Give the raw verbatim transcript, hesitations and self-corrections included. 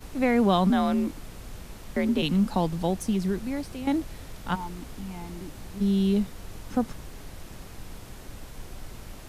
very well known here in Dayton called Voltzi's Root Beer Stand. Um, and the proprietor